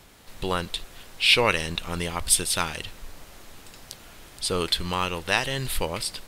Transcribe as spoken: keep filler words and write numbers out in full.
blunt short end on the opposite side. So to model that end first,